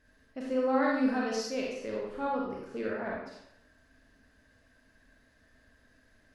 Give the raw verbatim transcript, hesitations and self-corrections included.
If they learn you have escaped, they will probably clear out.